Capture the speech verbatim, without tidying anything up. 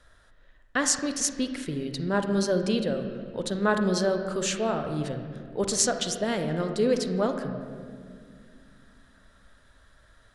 Ask me to speak for you to Mademoiselle Didot, or to Mademoiselle Cauchois even, or to such as they, and I'll do it and welcome.